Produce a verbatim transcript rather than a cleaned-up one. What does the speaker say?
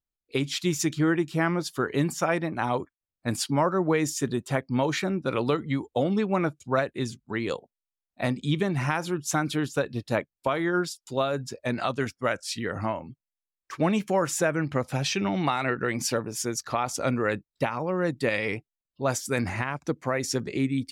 H D security cameras for inside and out, and smarter ways to detect motion that alert you only when a threat is real, and even hazard sensors that detect fires, floods, and other threats to your home. twenty-four seven professional monitoring services cost under a dollar a day, less than half the price of A D